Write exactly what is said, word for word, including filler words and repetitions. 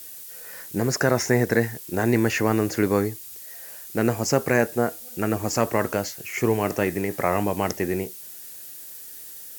ನಮಸ್ಕಾರ ಸ್ನೇಹಿತರೆ, ನಾನು ನಿಮ್ಮ ಶಿವಾನಂದ್ ಸುಳಿಭಾವಿ. ನನ್ನ ಹೊಸ ಪ್ರಯತ್ನ, ನನ್ನ ಹೊಸ ಪಾಡ್ಕಾಸ್ಟ್ ಶುರು ಮಾಡ್ತಾ ಇದ್ದೀನಿ, ಪ್ರಾರಂಭ ಮಾಡ್ತಿದ್ದೀನಿ.